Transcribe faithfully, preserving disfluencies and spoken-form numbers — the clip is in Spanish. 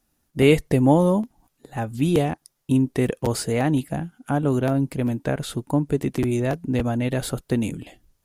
De este modo, la vía interoceánica ha logrado incrementar su competitividad de manera sostenible.